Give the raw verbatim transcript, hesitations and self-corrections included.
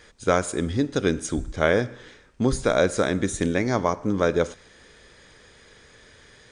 saß im hinteren Zugteil, musste also ein bisschen länger warten, weil der